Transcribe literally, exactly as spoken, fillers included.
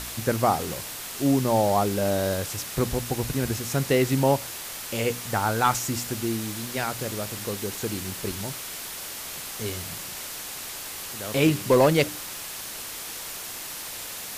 intervallo, uno al poco prima del sessantesimo, e dall'assist di Vignato è arrivato il gol di Orsolini, il primo, e, e il Bologna è